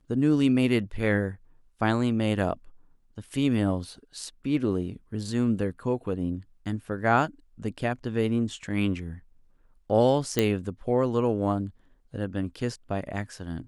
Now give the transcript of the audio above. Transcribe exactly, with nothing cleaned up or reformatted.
The newly mated pair finally made up. The females speedily resumed their coquetting and forgot the captivating stranger, all save the poor little one that had been kissed by accident.